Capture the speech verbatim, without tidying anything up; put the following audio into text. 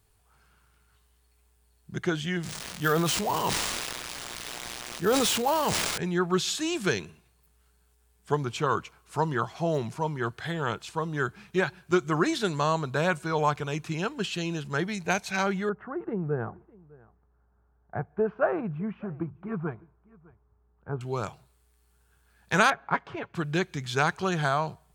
Because you've, you're in the swamp. You're in the swamp, and you're receiving from the church, from your home, from your parents, from your, yeah, the, the reason mom and dad feel like an A T M machine is maybe that's how you're treating them. At this age, you should be giving as well. And I, I can't predict exactly how